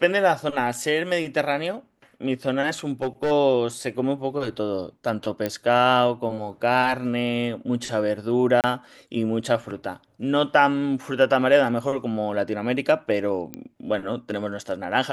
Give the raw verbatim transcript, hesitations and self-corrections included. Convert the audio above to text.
Depende de la zona. Al ser Mediterráneo, mi zona es un poco, se come un poco de todo, tanto pescado como carne, mucha verdura y mucha fruta. No tan fruta tan variada, mejor como Latinoamérica, pero bueno, tenemos nuestras naranjas,